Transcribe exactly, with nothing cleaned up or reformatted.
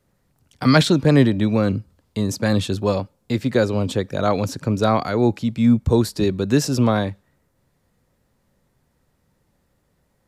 I'm actually planning to do one in Spanish as well. If you guys want to check that out once it comes out, I will keep you posted. But this is my